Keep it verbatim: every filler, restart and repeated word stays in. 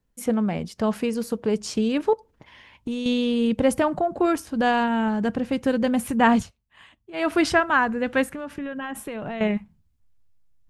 ensino médio. Então, eu fiz o supletivo e prestei um concurso da, da prefeitura da minha cidade. E aí eu fui chamada depois que meu filho nasceu. É.